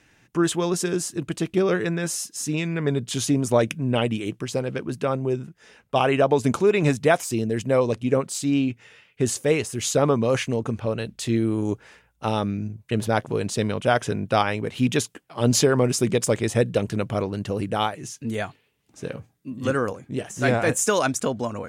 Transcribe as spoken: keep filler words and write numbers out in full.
Bruce Willis is in particular in this scene. I mean, it just seems like ninety-eight percent of it was done with body doubles, including his death scene. There's no, like, you don't see his face. There's some emotional component to um, James McAvoy and Samuel Jackson dying, but he just unceremoniously gets like his head dunked in a puddle until he dies. Yeah. So literally. Yes. Yeah. I, it's still, I'm still blown away